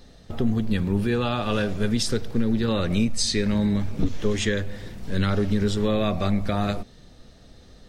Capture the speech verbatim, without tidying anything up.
O tom hodně mluvila, ale ve výsledku neudělala nic, jenom to, že Národní rozvojová banka